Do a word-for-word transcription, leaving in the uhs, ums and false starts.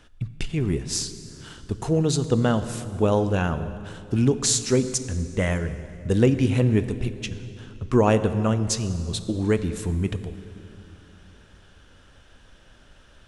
Imperious. The corners of the mouth well down, the look straight and daring. The Lady Henry of the picture, a bride of nineteen, was already formidable.